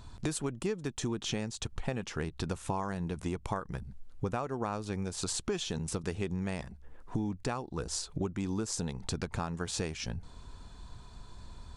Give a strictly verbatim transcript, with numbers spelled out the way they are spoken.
This would give the two a chance to penetrate to the far end of the apartment without arousing the suspicions of the hidden man, who doubtless would be listening to the conversation.